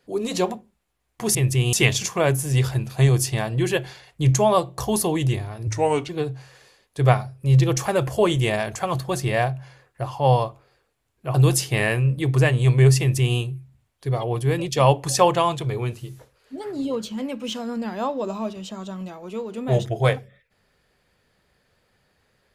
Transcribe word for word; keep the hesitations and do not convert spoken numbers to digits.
我你只要不不显金显示出来自己很很有钱啊，你就是你装的抠搜一点啊，你装的这个对吧？你这个穿的破一点，穿个拖鞋，然后然后很多钱又不在你有没有现金，对吧？我觉得你只要不嚣张就没问题。那你有钱你不嚣张点儿，要我的话我就嚣张点儿，我就我就买我不会。